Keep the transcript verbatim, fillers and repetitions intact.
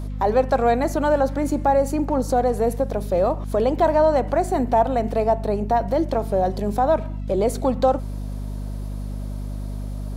Alberto Ruénez, uno de los principales impulsores de este trofeo, fue el encargado de presentar la entrega treinta del trofeo al triunfador. El escultor